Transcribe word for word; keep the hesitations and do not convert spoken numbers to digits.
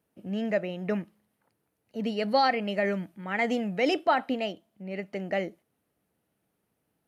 நீங்க வேண்டும். இது எவ்வாறு நிகழும்? மனதின் வெளிப்பாட்டினை நிறுத்துங்கள்.